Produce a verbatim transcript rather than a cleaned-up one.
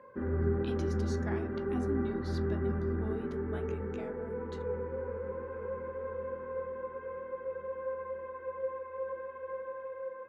It is described as a noose but employed like a garrote.